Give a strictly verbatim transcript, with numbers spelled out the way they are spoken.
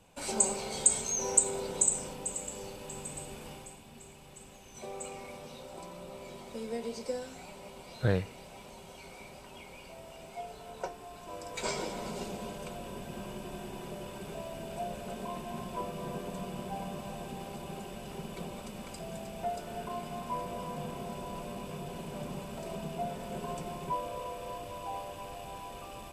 Are you ready to go? Hey.